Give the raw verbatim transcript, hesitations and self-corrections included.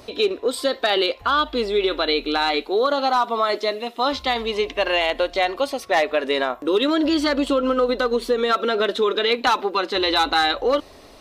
लेकिन उससे पहले आप इस वीडियो पर एक लाइक और अगर आप हमारे चैनल पे फर्स्ट टाइम विजिट कर रहे हैं तो चैनल को सब्सक्राइब कर देना। डोरेमोन के इस एपिसोड में नोबिता गुस्से में अपना घर छोड़कर एक टापू पर चले जाता है और